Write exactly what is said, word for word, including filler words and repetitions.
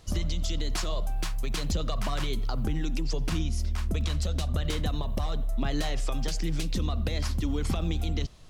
Staging to the top, we can talk about it. I've been looking for peace, we can talk about it. I'm about my life, I'm just living to my best. You will find me in the